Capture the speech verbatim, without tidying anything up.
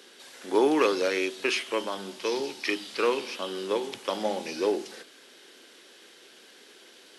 गौड़दये पुष्पवंतो चित्रौ संदौ तमोनिधौ।